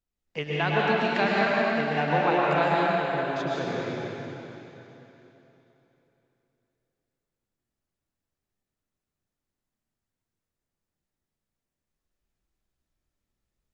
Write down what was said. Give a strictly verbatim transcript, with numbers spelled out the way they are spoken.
El lago Titicaca, el lago Baikal y el lago Superior.